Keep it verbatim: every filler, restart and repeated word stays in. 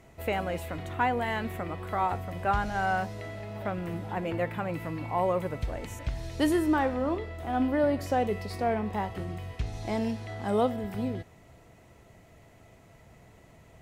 Families from Thailand, from Accra, from Ghana, from, I mean, they're coming from all over the place. This is my room, and I'm really excited to start unpacking. And I love the view.